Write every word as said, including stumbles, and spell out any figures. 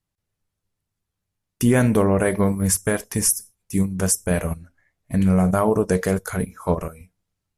Tian doloregon mi spertis tiun vesperon, en la daŭro de kelkaj horoj.